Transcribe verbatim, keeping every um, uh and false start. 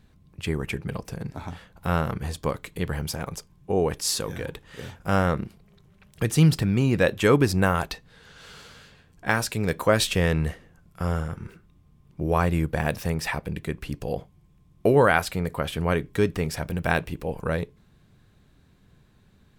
J. Richard Middleton, uh-huh. um, his book, Abraham Silence. Oh, it's so yeah, good. Yeah. Um, it seems to me that Job is not asking the question, um, why do bad things happen to good people? Or asking the question, why do good things happen to bad people, right?